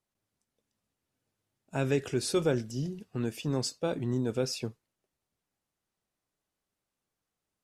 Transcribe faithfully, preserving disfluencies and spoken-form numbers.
Avec le Sovaldi, on ne finance pas une innovation.